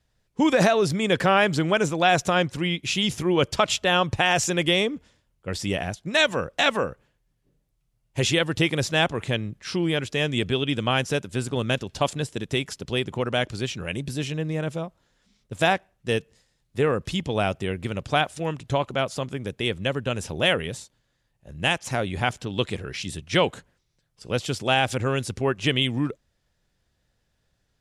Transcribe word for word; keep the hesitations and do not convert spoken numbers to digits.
Who the hell is Mina Kimes, and when is the last time three, she threw a touchdown pass in a game? Garcia asked. Never, ever. Has she ever taken a snap or can truly understand the ability, the mindset, the physical and mental toughness that it takes to play the quarterback position or any position in the N F L? The fact that there are people out there given a platform to talk about something that they have never done is hilarious, and that's how you have to look at her. She's a joke. So let's just laugh at her and support Jimmy. Root